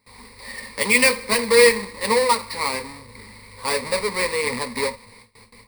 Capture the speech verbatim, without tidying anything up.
And you know, Banbury, in all that time, I've never really had the